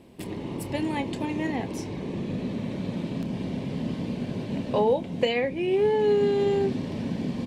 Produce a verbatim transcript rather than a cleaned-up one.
It's been like twenty minutes. Oh, there he is.